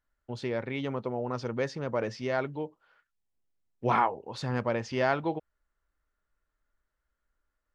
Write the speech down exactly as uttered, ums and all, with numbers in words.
un cigarrillo, me tomaba una cerveza y me parecía algo, wow, o sea, me parecía algo